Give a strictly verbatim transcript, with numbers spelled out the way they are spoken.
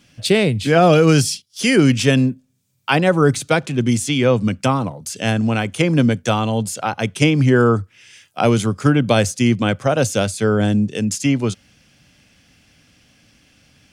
change. You know, it was huge. And I never expected to be C E O of McDonald's. And when I came to McDonald's, I, I came here, I was recruited by Steve, my predecessor, and, and Steve was